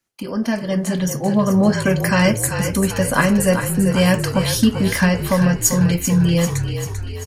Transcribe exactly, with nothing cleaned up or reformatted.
Die Untergrenze des oberen Muskelkeils ist durch das Einsetzen der Trochitenkeilformation definiert.